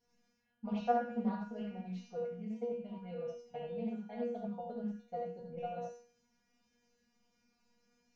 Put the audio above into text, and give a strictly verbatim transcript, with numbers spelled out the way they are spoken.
Масштабы финансового и экономического кризиса и темпы его распространения заставили самых опытных специалистов мира восстановить